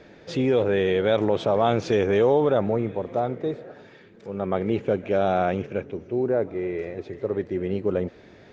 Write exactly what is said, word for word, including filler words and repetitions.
De ver los avances de obra muy importantes, una magnífica infraestructura que el sector vitivinícola